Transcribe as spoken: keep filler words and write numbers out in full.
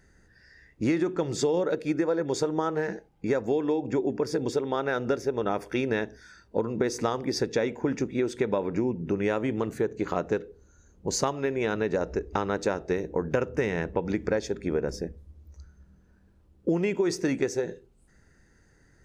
یہ جو کمزور عقیدے والے مسلمان ہیں یا وہ لوگ جو اوپر سے مسلمان ہیں اندر سے منافقین ہیں اور ان پہ اسلام کی سچائی کھل چکی ہے، اس کے باوجود دنیاوی منفعت کی خاطر وہ سامنے نہیں آنے جاتے آنا چاہتے اور ڈرتے ہیں پبلک پریشر کی وجہ سے، انہی کو اس طریقے سے